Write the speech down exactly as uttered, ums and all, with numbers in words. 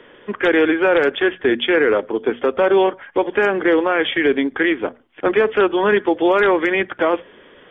că realizarea acestei cereri a protestatarilor va putea îngreuna ieșirea din criză. În piața Adunării Populare au venit caz